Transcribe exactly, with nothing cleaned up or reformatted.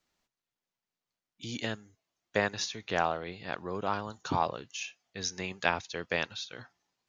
E. M. Bannister Gallery at Rhode Island College is named after Bannister.